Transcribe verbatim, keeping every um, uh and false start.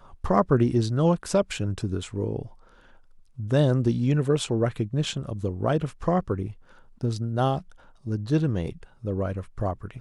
Property is no exception to this rule. Then the universal recognition of the right of property does not legitimate the right of property.